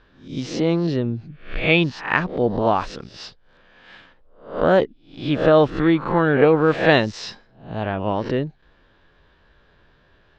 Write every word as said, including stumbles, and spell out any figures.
He sings and paints apple blossoms. But he fell three-cornered over a fence that I vaulted.